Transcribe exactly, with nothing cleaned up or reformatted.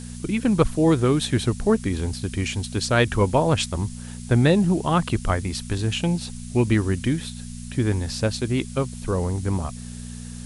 But even before those who support these institutions decide to abolish them, the men who occupy these positions will be reduced to the necessity of throwing them up.